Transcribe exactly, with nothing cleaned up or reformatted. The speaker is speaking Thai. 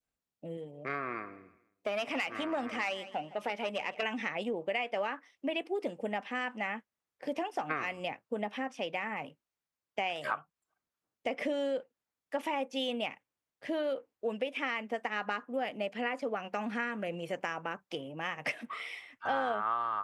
เอออืมแต่ในขณะที่เมืองไทยของกาแฟไทยเนี่ยกำลังหาอยู่ก็ได้แต่ว่าไม่ได้พูดถึงคุณภาพนะคือทั้งสองอันเนี่ยคุณภาพใช้ได้แต่แต่คือกาแฟจีนเนี่ยคืออุ่นไปทานสตาร์บัคด้วยในพระราชวังต้องห้ามเลยมีสตาร์บัคเก๋มากเออ